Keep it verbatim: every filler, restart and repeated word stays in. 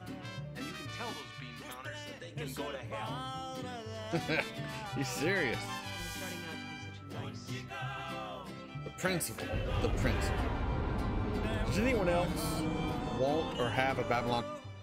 And you can tell those bean counters that they can go to hell. He's serious. Starting out to be such a nice... The principle. The principle. Does anyone else want or have a Babylon